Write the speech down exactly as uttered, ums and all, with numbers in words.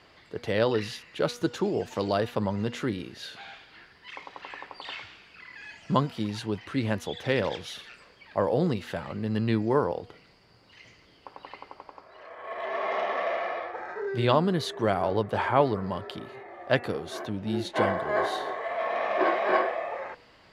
The tail is just the tool for life among the trees. Monkeys with prehensile tails are only found in the New World. The ominous growl of the howler monkey echoes through these jungles.